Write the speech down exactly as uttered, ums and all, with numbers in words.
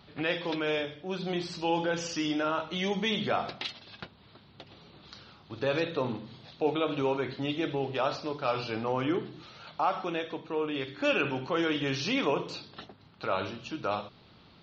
nekome uzmi svoga sina i ubij ga. U devetom poglavlju ove knjige Bog jasno kaže Noju, ako neko prolije krv u kojoj je život, tražit ću da